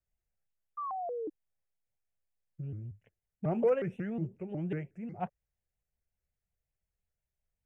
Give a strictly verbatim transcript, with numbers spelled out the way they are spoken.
Hmm. Ben bu arada şeyi unuttum. Onu da ekleyeyim.